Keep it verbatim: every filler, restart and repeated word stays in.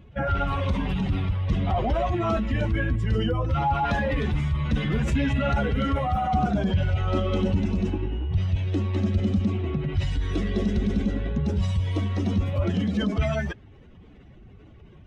I will not give in to your lies. This is not who I am.